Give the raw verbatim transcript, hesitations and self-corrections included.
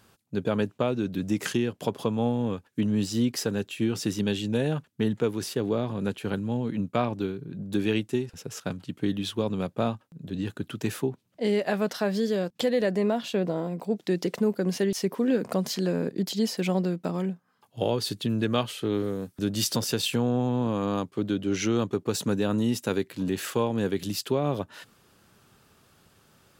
ne permettent pas de, de décrire proprement une musique, sa nature, ses imaginaires, mais ils peuvent aussi avoir naturellement une part de, de vérité. Ça serait un petit peu illusoire de ma part de dire que tout est faux. Et à votre avis, quelle est la démarche d'un groupe de techno comme Salut c'est cool quand il utilise ce genre de paroles ? Oh, c'est une démarche de distanciation, un peu de, de jeu, un peu postmoderniste avec les formes et avec l'histoire.